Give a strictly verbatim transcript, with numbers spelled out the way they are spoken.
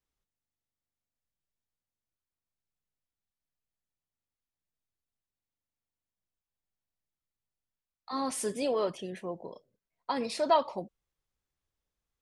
哦，死寂我有听说过。哦，你说到恐